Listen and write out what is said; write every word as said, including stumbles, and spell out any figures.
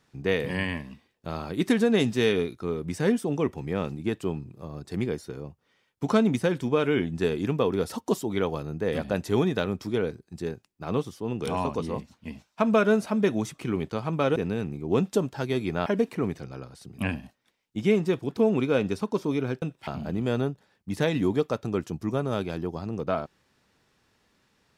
네. 아, 이틀 전에 이제 그 미사일 쏜 걸 보면 이게 좀 어, 재미가 있어요. 북한이 미사일 두 발을 이제 이른바 우리가 섞어 쏘기라고 하는데 약간 재원이 다른 두 개를 이제 나눠서 쏘는 거예요. 아, 섞어서. 예, 예. 한 발은 삼백오십 킬로미터, 한 발은 원점 타격이나 팔백 킬로미터를 날아갔습니다. 예. 이게 이제 보통 우리가 이제 섞어 쏘기를 할 때 아니면은 미사일 요격 같은 걸 좀 불가능하게 하려고 하는 거다.